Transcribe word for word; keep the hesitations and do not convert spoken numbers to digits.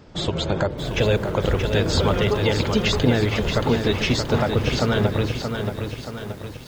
Собственно, как человек, который пытается смотреть диалектически на вещи, какой-то чисто такой персональный производитель.